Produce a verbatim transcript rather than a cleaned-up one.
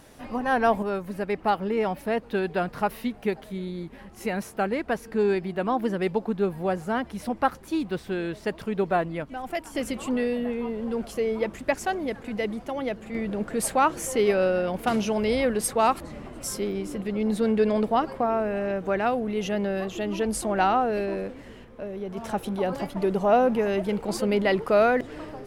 Voilà, alors euh, vous avez parlé en fait euh, d'un trafic qui s'est installé parce que évidemment vous avez beaucoup de voisins qui sont partis de ce, cette rue d'Aubagne. Bah en fait c'est, c'est une donc il n'y a plus personne, il n'y a plus d'habitants, il y a plus donc le soir c'est euh, en fin de journée le soir c'est, c'est devenu une zone de non-droit quoi euh, voilà où les jeunes jeunes jeunes sont là. Euh, euh, il y a des trafics, il y a un trafic de drogue, euh, ils viennent consommer de l'alcool.